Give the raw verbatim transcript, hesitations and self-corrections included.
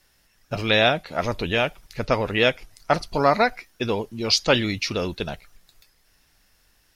Erleak, arratoiak, katagorriak, hartz polarrak edo jostailu itxura dutenak.